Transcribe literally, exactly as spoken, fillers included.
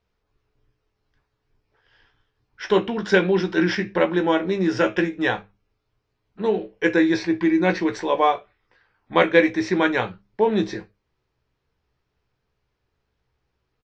что Турция может решить проблему Армении за три дня. Ну, это если переначивать слова Маргариты Симонян. Помните?